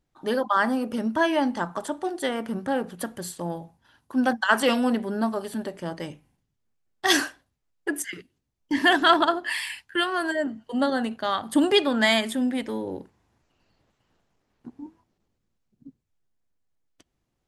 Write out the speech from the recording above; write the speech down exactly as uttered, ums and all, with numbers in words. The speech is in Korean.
내가 만약에 뱀파이어한테 아까 첫 번째 뱀파이어 붙잡혔어. 그럼 난 낮에 영원히 못 나가게 선택해야 돼. 그치? 그러면은 못 나가니까. 좀비도네, 좀비도.